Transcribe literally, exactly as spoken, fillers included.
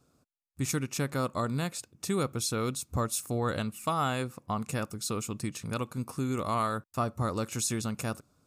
Be sure to check out our next two episodes, parts four and five, on Catholic social teaching. That'll conclude our five-part lecture series on Catholic